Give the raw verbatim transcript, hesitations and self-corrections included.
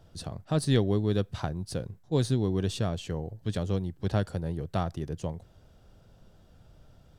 场，它只有微微的盘整或者是微微的下修，不讲说你不太可能有大跌的状况。